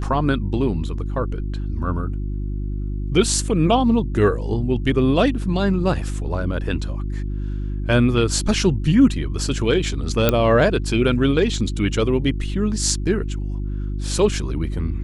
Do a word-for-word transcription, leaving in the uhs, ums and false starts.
prominent blooms of the carpet, and murmured, "This phenomenal girl will be the light of my life while I am at Hintock. And the special beauty of the situation is that our attitude and relations to each other will be purely spiritual. Socially, we can